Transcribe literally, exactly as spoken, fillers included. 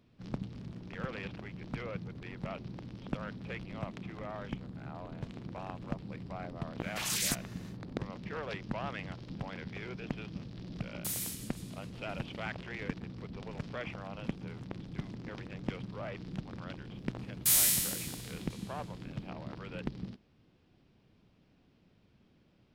The earliest we could do it would be about start taking off two hours from now and bomb roughly five hours after that. From a purely bombing point of view, this isn't uh, unsatisfactory. It, it puts a little pressure on us to do everything just right when we're under intense time pressure. Because the problem is, however, that